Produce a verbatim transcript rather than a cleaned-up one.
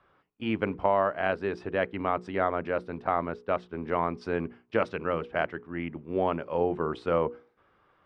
even par, as is Hideki Matsuyama, Justin Thomas, Dustin Johnson, Justin Rose, Patrick Reed, one over. So